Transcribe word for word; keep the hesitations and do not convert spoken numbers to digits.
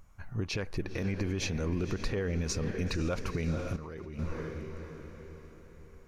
rejected any division of libertarianism into left-wing and right-wing.